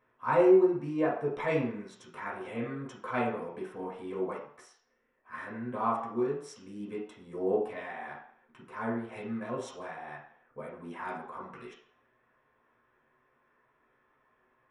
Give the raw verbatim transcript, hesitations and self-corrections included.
I will be at the pains to carry him to Cairo before he awakes, and afterwards leave it to your care to carry him elsewhere when we have accomplished